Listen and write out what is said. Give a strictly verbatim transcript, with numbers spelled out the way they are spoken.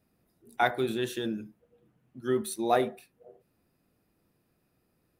acquisition groups like